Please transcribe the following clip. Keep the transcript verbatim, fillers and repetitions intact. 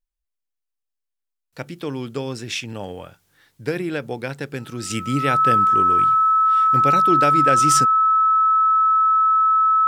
Capitolul douăzeci și nouă. Dările bogate pentru zidirea templului. Împăratul David a zis